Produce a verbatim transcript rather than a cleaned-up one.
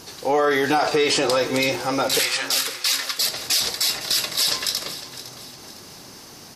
Or you're not patient like me. I'm not patient.